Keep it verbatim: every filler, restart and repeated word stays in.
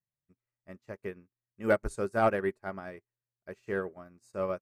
and checking new episodes out every time I, I share one. So uh,